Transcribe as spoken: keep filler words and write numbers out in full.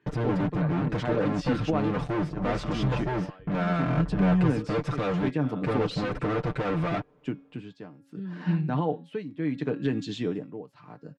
انت حاجه انت خشوع خوز بس خوش خوز那这边的结合所以这样怎么做事就就是这样子然后所以你对于这个认知是有点落差的